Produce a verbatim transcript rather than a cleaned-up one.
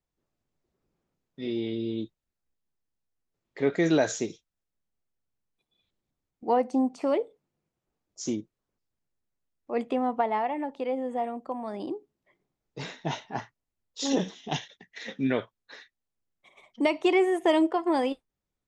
Eh, creo que es la C. Walking tool. Sí. Última palabra, ¿no quieres usar un comodín? No. ¿No quieres usar un comodín?